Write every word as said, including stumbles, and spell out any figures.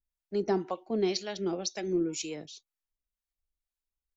Ni tampoc coneix les noves tecnologies.